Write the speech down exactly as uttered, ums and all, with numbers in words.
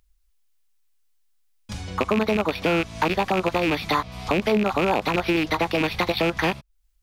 ここまでのご視聴、ありがとうございました。本編の方はお楽しみいただけましたでしょうか？